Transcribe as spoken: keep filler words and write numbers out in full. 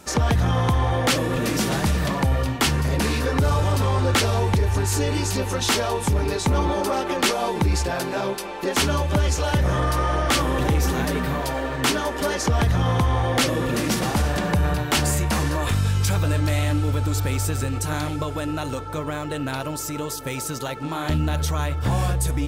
It's like home, no place like home. And even though I'm on the go, different cities, different shows, when there's no more rock and roll, at least I know there's no place like home. No place like home. No place like home. No place like. See, I'm a traveling man, moving through spaces and time, but when I look around and I don't see those faces like mine, I try hard to be